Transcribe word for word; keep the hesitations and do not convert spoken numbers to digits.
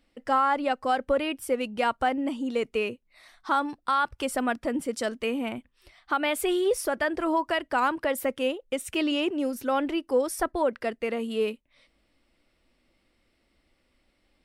سرکار یا کارپوریٹ سے وگیاپن نہیں لیتے، ہم آپ کے سمرتھن سے چلتے ہیں۔ ہم ایسے ہی سوتنتر ہو کر کام کر سکیں، اس کے لیے نیوز لانڈری کو سپورٹ کرتے رہیے۔